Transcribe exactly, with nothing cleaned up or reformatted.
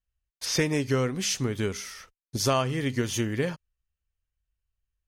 Seni görmüş müdür zahir gözüyle?